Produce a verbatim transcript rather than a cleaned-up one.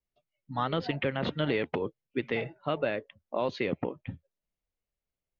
Manas International Airport with a hub at Aus Airport.